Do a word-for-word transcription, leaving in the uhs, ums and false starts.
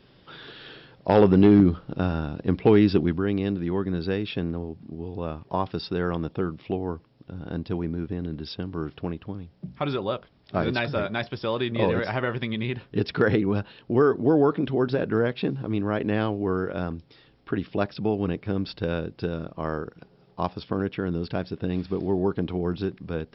All of the new uh, employees that we bring into the organization will, will uh, office there on the third floor uh, until we move in in December of twenty twenty. How does it look? Is uh, it a nice, uh, nice facility? You need oh, have everything you need? It's great. Well, we're we're working towards that direction. I mean, right now we're um, pretty flexible when it comes to, to our office furniture and those types of things, but we're working towards it. But